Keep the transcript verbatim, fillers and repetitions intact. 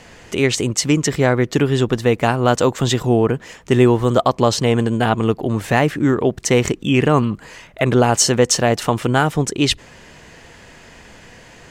Het eerst in twintig jaar weer terug is op het W K laat ook van zich horen. De Leeuwen van de Atlas nemen het namelijk om vijf uur op tegen Iran. En de laatste wedstrijd van vanavond is...